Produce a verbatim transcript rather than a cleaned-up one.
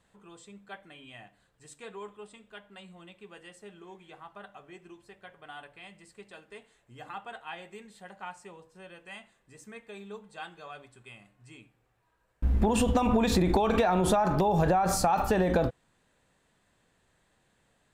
Crossing cut नहीं है, जिसके रोड क्रॉसिंग कट नहीं होने की वजह से लोग यहाँ पर अवैध रूप से कट बना रखे हैं, जिसके चलते यहाँ पर आए दिन सड़क हादसे होते रहते हैं, जिसमें कई लोग जान गंवा भी चुके हैं। जी पुरुषोत्तम पुलिस रिकॉर्ड के अनुसार दो हज़ार सात से लेकर